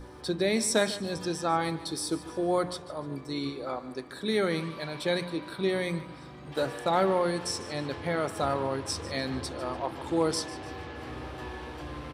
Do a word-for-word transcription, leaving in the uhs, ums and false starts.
Today's session is designed to support um, the, um, the clearing, energetically clearing the thyroids and the parathyroids, and uh, of course